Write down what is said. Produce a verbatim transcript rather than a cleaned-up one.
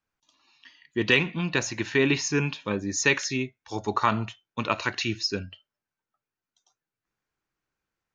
Wir denken, dass sie gefährlich sind, weil sie sexy, provokant und attraktiv sind.